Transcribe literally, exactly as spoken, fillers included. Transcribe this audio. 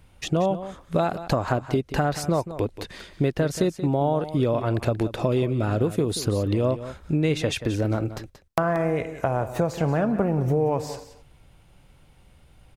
و تا حدی ترسناک بود. میترسید مار یا عنکبوت‌های معروف استرالیا نیشش بزنند. My uh, first remembering was